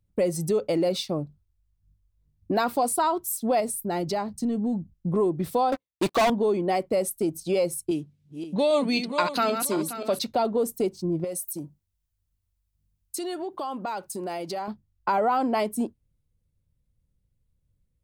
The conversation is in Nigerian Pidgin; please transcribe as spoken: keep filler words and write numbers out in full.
presido election. Na for southwest Naija Tinubu grow before e come go United States U S A go read accounting for Chicago State University. Tinubu come back to Naija around nineteen